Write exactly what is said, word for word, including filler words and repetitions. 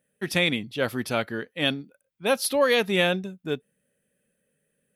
entertaining, Jeffrey Tucker. And that story at the end, that